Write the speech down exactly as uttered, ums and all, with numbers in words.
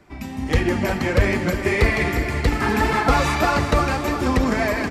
Ed io canterei per te, basta con avventure.